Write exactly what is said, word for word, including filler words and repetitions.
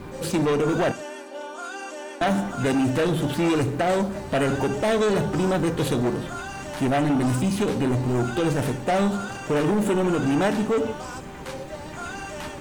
cinco agropecuarios. De administrar un subsidio del Estado para el copago de las primas de estos seguros, que van en beneficio de los productores afectados por algún fenómeno climático